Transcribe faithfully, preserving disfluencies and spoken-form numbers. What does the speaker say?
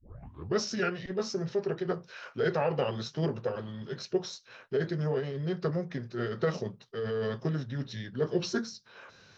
بس يعني إيه، بس من فترة كده لقيت عرض على الستور بتاع الإكس بوكس، لقيت إن هو إيه، إن أنت ممكن ت تاخد آآ Call of Duty Black Ops ستة